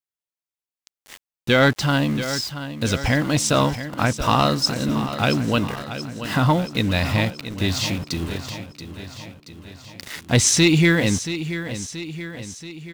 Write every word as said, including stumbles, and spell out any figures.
There are times, there are times as a parent myself, parent I pause I and pause I wonder, I wonder how in the heck did she do it? I sit here and sit here and sit here and sit here.